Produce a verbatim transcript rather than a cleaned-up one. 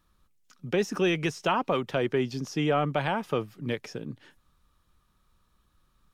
Basically a Gestapo-type agency on behalf of Nixon.